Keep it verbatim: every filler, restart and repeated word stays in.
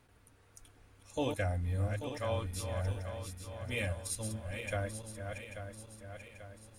后改名沼田面松斋。